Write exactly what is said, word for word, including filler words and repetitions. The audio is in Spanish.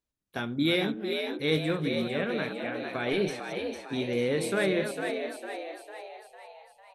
También ellos vinieron acá al país y de eso es